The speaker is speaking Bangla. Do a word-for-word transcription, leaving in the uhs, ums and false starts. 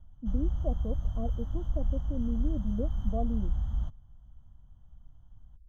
বিশ শতক আর একুশ শতককে মিলিয়ে দিল বলিউড।